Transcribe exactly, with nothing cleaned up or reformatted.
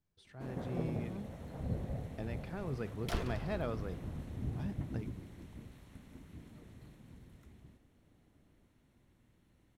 strategy, mm-hmm. and it kind of was like looking in my head. I was like, what? Like,